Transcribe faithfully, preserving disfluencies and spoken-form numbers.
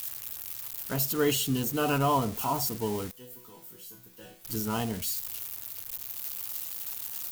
Restoration is not at all impossible or difficult for sympathetic designers.